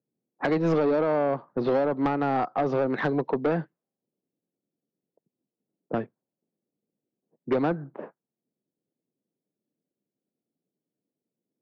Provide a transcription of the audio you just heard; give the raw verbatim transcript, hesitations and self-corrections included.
الحاجة دي صغيرة صغيرة بمعنى أصغر من حجم الكوباية؟ طيب جماد؟